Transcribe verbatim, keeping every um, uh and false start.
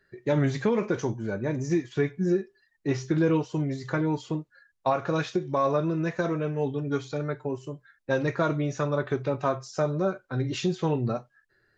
Ya müzikal olarak da çok güzel. Yani dizi sürekli espriler olsun, müzikal olsun, arkadaşlık bağlarının ne kadar önemli olduğunu göstermek olsun. Yani ne kadar bir insanlara kötüden tartışsan da hani işin sonunda